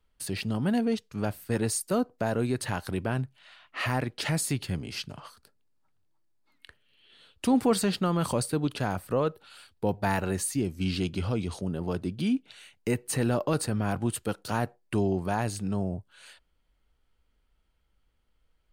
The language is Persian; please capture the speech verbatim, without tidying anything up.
نامه نوشت و فرستاد برای تقریباً هر کسی که میشناخت. تو اون پرسشنامه خواسته بود که افراد با بررسی ویژگی‌های خانوادگی اطلاعات مربوط به قد و وزن و